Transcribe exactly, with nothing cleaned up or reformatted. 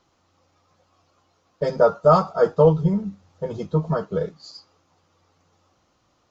And at that I told him, and he took my place.